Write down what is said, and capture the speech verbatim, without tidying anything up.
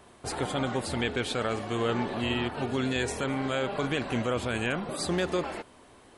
Zaskoczony, bo w sumie pierwszy raz byłem i ogólnie jestem pod wielkim wrażeniem. W sumie to